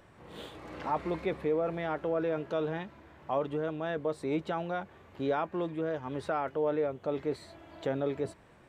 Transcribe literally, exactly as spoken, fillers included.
आप लोग के फेवर में ऑटो वाले अंकल हैं, और जो है मैं बस यही चाहूँगा कि आप लोग जो है हमेशा ऑटो वाले अंकल के चैनल के